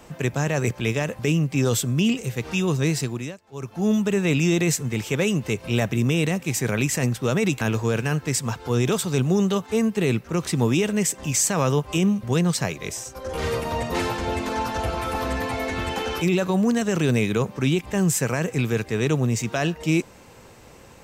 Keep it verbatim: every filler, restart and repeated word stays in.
prepara desplegar veintidós mil efectivos de seguridad por cumbre de líderes del G veinte, la primera que se realiza en Sudamérica, a los gobernantes más poderosos del mundo entre el próximo viernes y sábado en Buenos Aires. En la comuna de Río Negro proyectan cerrar el vertedero municipal que